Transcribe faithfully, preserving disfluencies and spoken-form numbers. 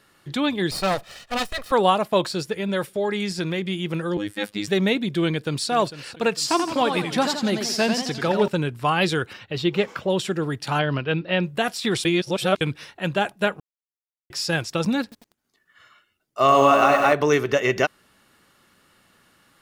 doing it yourself. And I think for a lot of folks is in their forties and maybe even early fifties, they may be doing it themselves. But at some point, it just makes sense to go with an advisor as you get closer to retirement. And and that's your and and that that makes sense, doesn't it? Oh, I, I believe it, it does.